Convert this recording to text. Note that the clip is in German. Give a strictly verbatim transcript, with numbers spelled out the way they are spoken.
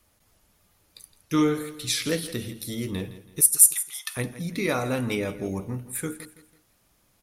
Durch die schlechte Hygiene ist das Gebiet ein idealer Nährboden für